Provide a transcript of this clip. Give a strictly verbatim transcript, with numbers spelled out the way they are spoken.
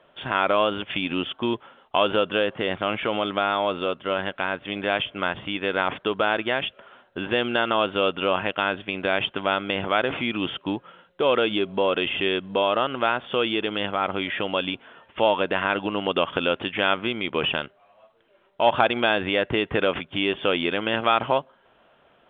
سرهاز فیروزکوه، آزادراه تهران شمال و آزادراه قزوین رشت مسیر رفت و برگشت. ضمناً آزادراه قزوین رشت و محور فیروزکوه دارای بارش باران و سایر محورهای شمالی فاقد هر گونه مداخلات جوی می باشند. آخرین وضعیت ترافیکی سایر محورها: